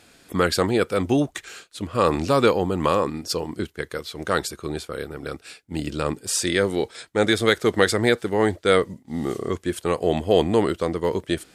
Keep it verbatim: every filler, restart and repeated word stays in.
uppmärksamhet. En bok som handlade om en man som utpekades som gangsterkung i Sverige, nämligen Milan Sevo. Men det som väckte uppmärksamhet, det var inte uppgifterna om honom, utan det var uppgifter